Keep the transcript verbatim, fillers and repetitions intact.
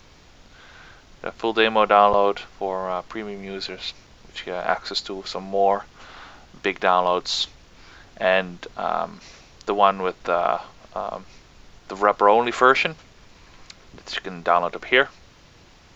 A full demo download for uh, premium users, which you get access to some more big downloads, and um, the one with uh, um, the wrapper only version that you can download up here.